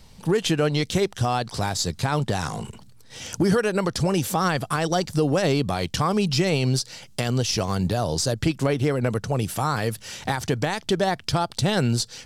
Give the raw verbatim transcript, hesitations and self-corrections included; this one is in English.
Richard on your Cape Cod Classic Countdown. We heard at number twenty-five, I Like the Way by Tommy James and the Shondells. That peaked right here at number twenty-five after back-to-back top tens